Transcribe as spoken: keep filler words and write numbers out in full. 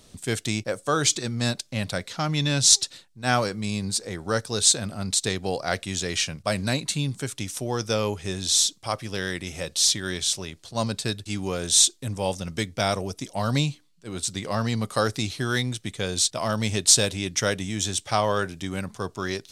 fifty. At first, it meant anti-communist. Now it means a reckless and unstable accusation. By nineteen fifty-four, though, his popularity had seriously plummeted. He was involved in a big battle with the army. It was the Army McCarthy hearings because the Army had said he had tried to use his power to do inappropriate